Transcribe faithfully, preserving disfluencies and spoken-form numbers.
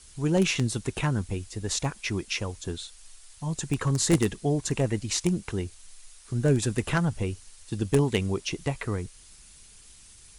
relations of the canopy to the statue it shelters are to be considered altogether distinctly from those of the canopy to the building which it decorates.